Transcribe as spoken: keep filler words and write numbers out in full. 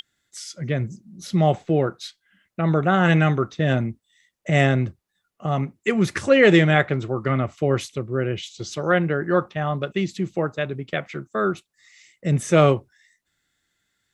again, small forts, number nine and number ten. And um, it was clear the Americans were going to force the British to surrender at Yorktown, but these two forts had to be captured first. And so